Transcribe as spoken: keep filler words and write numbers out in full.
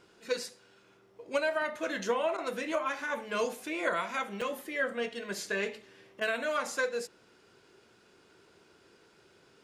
Because whenever I put a drawing on the video, I have no fear. I have no fear of making a mistake. And I know I said this